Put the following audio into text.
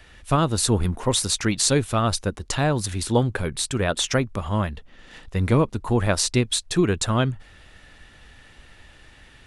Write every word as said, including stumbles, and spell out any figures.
Father saw him cross the street so fast that the tails of his long coat stood out straight behind, then go up the courthouse steps two at a time.